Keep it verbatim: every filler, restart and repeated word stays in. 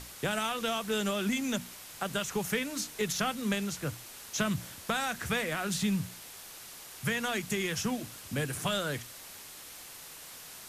Jeg har aldrig oplevet noget lignende, at der skulle findes et sådan menneske, som bare kvæg alle sine venner i D S U, Mette Frederiksen,